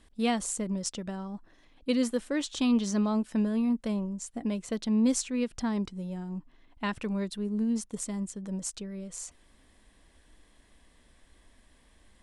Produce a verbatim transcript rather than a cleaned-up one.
"Yes," said Mister Bell, "it is the first changes among familiar things that make such a mystery of time to the young. Afterwards we lose the sense of the mysterious."